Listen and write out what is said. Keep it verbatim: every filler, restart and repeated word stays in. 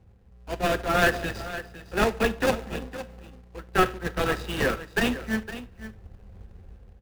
of our diocese, without by doctrine or doctrine ecclesia. Thank you, thank you.